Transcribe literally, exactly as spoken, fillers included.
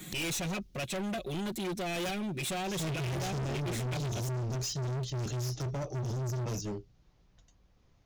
एषः प्रचंड उन्नतियुतायां विशाल शिलायां maximum qui ne résiste pas aux grandes invasions.